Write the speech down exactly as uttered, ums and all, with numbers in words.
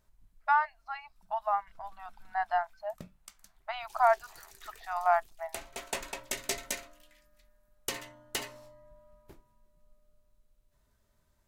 Ben zayıf olan oluyordum nedense. Ve yukarıda tut- tutuyorlardı beni.